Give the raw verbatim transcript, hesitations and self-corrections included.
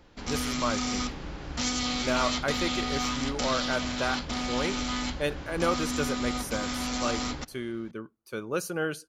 This is my opinion. Now, I think if you are at that point, and I know this doesn't make sense, like to the to the listeners,